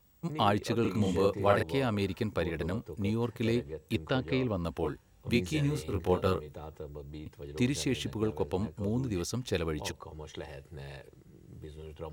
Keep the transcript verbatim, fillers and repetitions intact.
ആഴ്ചകൾക്ക് മുമ്പ് വടക്കേ അമേരിക്കൻ പര്യടനം ന്യൂയോർക്കിലെ ഇത്താക്കയിൽ വന്നപ്പോൾ വിക്കിന്യൂസ് റിപ്പോർട്ടർ തിരുശേഷിപ്പുകൾക്കൊപ്പം മൂന്ന് ദിവസം ചെലവഴിച്ചു.